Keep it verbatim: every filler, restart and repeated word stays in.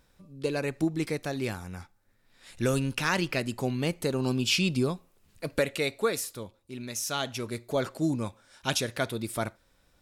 della Repubblica Italiana. Lo incarica di commettere un omicidio? Perché è questo il messaggio che qualcuno ha cercato di far